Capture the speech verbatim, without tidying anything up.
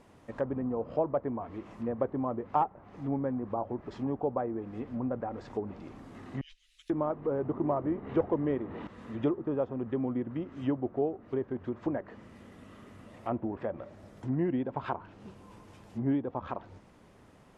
cabinet ñëw xool bâtiment bi ne bâtiment bi ah li mu mel ni baaxul suñu ko bàyyiwee nii mun na daanu si kaw nit yi. document document bi jox ko mairie ñu jël autorisation de démolir bi yóbbu ko préfecture fu nekk antuwul fenn mur yi dafa xar mur yi dafa xar